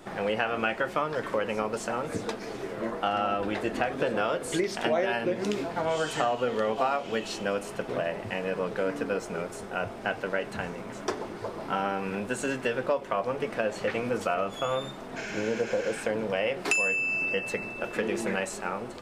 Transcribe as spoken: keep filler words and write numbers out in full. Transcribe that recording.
And we have a microphone recording all the sounds. Uh, we detect the notes Please and then come over tell the robot which notes to play, and it'll go to those notes at, at the right timings. Um, this is a difficult problem because hitting the xylophone, you need to hit a certain way for it to produce a nice sound.